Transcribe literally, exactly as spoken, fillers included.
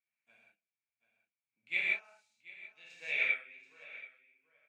Give us this day our daily bread,